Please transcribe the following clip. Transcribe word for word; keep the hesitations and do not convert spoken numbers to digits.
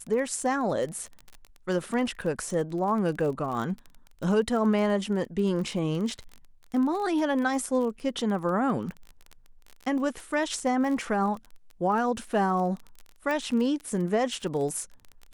Their salads, for the French cooks had long ago gone, the hotel management being changed, and Molly had a nice little kitchen of her own. And with fresh salmon trout, wild fowl, fresh meats and vegetables,